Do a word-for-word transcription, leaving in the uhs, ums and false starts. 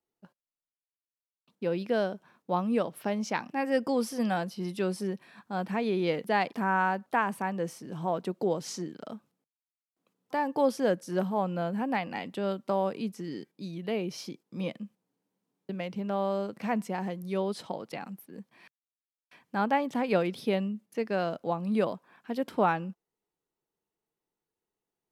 有一个网友分享，那这个故事呢，其实就是呃，他爷爷在他大三的时候就过世了，但过世了之后呢，他奶奶就都一直以泪洗面，每天都看起来很忧愁这样子。然后但是他有一天，这个网友他就突然